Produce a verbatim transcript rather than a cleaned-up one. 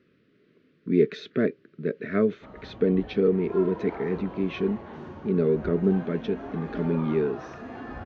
We expect that health expenditure may overtake education in our government budget in the coming years.